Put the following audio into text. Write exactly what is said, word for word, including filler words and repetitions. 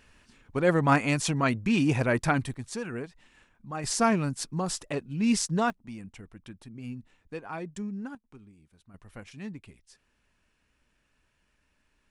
Whatever my answer might be, had I time to consider it, my silence must at least not be interpreted to mean that I do not believe, as my profession indicates.